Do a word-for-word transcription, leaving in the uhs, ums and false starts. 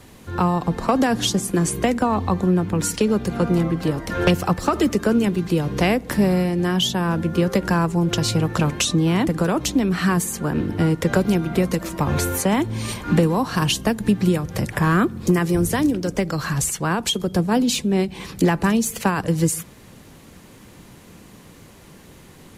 o obchodach szesnastego Ogólnopolskiego Tygodnia Bibliotek. W obchody Tygodnia Bibliotek nasza biblioteka włącza się rokrocznie. Tegorocznym hasłem Tygodnia Bibliotek w Polsce było hashtag biblioteka. W nawiązaniu do tego hasła przygotowaliśmy dla Państwa występ